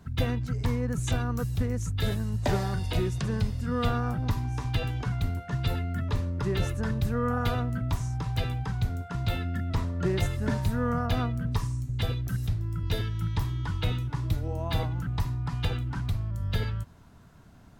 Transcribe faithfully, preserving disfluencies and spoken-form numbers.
Can't you hear the sound of distant drums, distant drums, distant drums, distant drums. Wow.